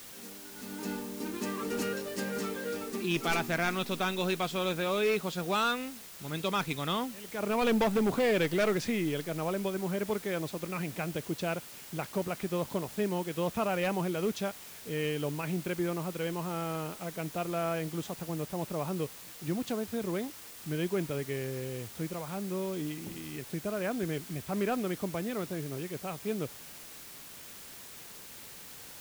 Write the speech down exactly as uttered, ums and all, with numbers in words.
Y para cerrar nuestros tangos y pasodobles de hoy, José Juan, momento mágico, ¿no? El carnaval en voz de mujer, claro que sí, el carnaval en voz de mujer, porque a nosotros nos encanta escuchar las coplas que todos conocemos, que todos tarareamos en la ducha, eh, los más intrépidos nos atrevemos a, a cantarla incluso hasta cuando estamos trabajando. Yo muchas veces, Rubén, me doy cuenta de que estoy trabajando y, y estoy tarareando y me, me están mirando mis compañeros, me están diciendo, oye, ¿qué estás haciendo?